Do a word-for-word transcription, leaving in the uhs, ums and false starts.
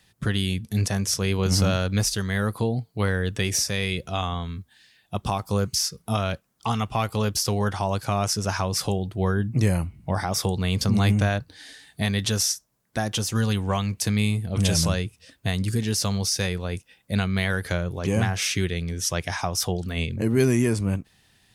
pretty intensely was mm-hmm. uh, Mister Miracle, where they say um, apocalypse. Uh, on Apocalypse, the word Holocaust is a household word, yeah, or household name, something mm-hmm. like that, and it just that just really rung to me of yeah, just man. like, man, you could just almost say like in America, like yeah. mass shooting is like a household name. It really is, man.